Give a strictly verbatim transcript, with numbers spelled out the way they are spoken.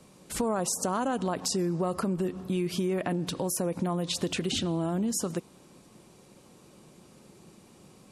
Before I start, I'd like to welcome the, you here and also acknowledge the traditional owners of the